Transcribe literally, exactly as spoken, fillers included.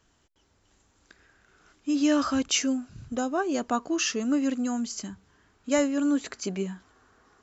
я хочу давай я покушаю и мы вернемся я вернусь к тебе